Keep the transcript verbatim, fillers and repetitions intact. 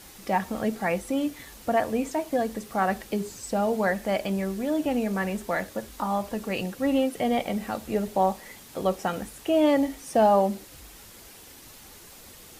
definitely pricey, but at least I feel like this product is so worth it, and you're really getting your money's worth with all of the great ingredients in it and how beautiful it looks on the skin. So